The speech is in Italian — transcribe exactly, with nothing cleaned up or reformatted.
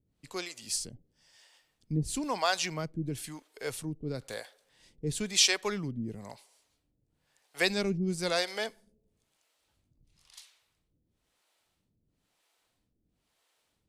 di cui gli disse: nessuno mangi mai più del frutto da te. E i suoi discepoli lo udirono. Vennero a Gerusalemme